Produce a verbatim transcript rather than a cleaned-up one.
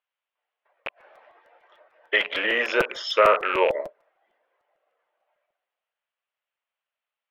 Église Saint-Laurent.